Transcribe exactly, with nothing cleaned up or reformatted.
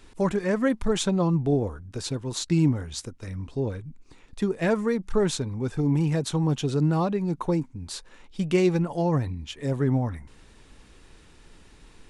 For to every person on board the several steamers that they employed, to every person with whom he had so much as a nodding acquaintance, he gave an orange every morning.